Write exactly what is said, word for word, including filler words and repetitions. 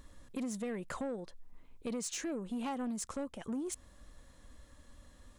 It is very cold. It is true he had on his cloak at least